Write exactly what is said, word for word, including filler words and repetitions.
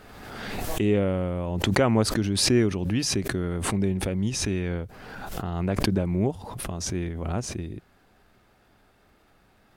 Et euh, en tout cas, moi, ce que je sais aujourd'hui, c'est que fonder une famille, c'est euh, un acte d'amour. Enfin, c'est voilà, c'est